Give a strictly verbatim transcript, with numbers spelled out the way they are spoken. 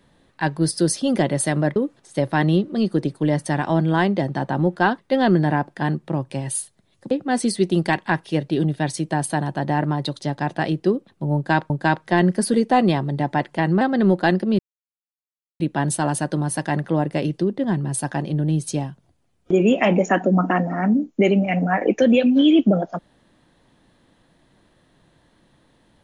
Agustus hingga Desember itu, Stefani mengikuti kuliah secara online dan tatap muka dengan menerapkan prokes. Mahasiswi tingkat akhir di Universitas Sanata Dharma Yogyakarta itu mengungkapkan kesulitannya mendapatkan menemukan kemiripan salah satu masakan keluarga itu dengan masakan Indonesia. Jadi ada satu makanan dari Myanmar itu dia mirip banget sama